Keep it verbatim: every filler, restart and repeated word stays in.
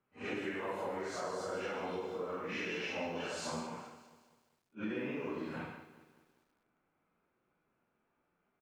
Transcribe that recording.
این فکرها کامل سراسر جهان افتادن پیش چشمام مجسم بود. لنین رو دیدم.